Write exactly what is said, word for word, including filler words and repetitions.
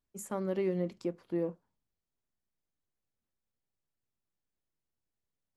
insanlara yönelik yapılıyor.